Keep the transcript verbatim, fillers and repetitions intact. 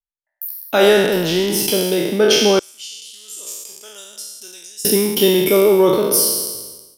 Ion engines can make much more efficient use of propellant than existing chemical rockets.